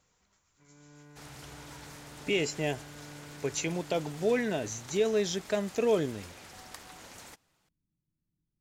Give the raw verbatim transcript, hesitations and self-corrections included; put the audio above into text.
Песня «Почему так больно? Сделай же контрольный».